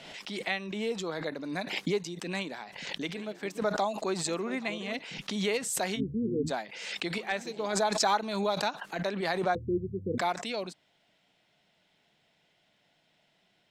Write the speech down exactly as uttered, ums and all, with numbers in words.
कि एनडीए जो है गठबंधन ये जीत नहीं रहा है, लेकिन मैं फिर से बताऊं कोई ज़रूरी नहीं है कि ये सही ही हो जाए, क्योंकि ऐसे दो हज़ार चार में हुआ था, अटल बिहारी वाजपेयी जी की सरकार थी और